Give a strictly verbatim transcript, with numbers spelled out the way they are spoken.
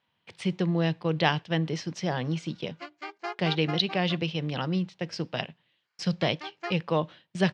chci tomu jako dát ven ty sociální sítě. Každý mi říká, že bych je měla mít, tak super. Co teď? Jako za